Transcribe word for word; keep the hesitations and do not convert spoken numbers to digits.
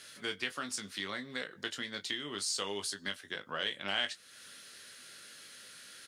The difference in feeling there between the two was so significant, right? And I actually